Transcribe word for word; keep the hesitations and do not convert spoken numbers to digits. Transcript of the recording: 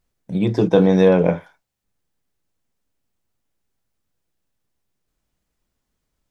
En YouTube también debe haber.